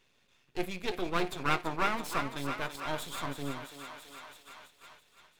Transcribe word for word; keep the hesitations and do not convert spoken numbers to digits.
If you get the right to wrap around something, that's also something else.